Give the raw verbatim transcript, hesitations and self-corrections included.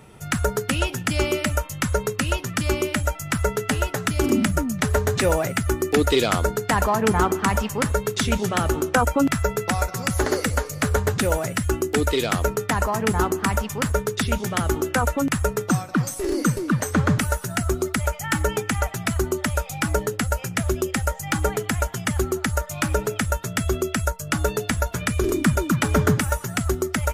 Joy, Motiram, Tagorurav Hajipur, Shivu Babu, Topun, Joy, Motiram, Tagorurav Hajipur, Shivu Babu, Topun,